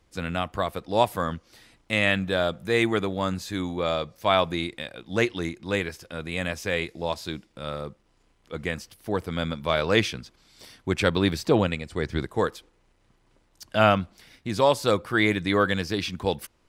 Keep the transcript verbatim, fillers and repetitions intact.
and a nonprofit law firm. And uh, they were the ones who uh, filed the uh, lately latest uh, the N S A lawsuit uh, against Fourth Amendment violations, which I believe is still wending its way through the courts. Um, he's also created the organization called